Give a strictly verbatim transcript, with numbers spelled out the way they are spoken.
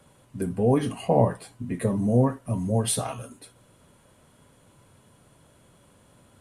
The boy's heart became more and more silent.